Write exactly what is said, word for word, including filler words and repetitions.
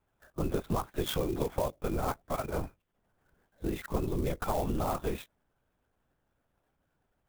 Und das macht sich schon sofort bemerkbar, ne? Also ich konsumiere kaum Nachrichten.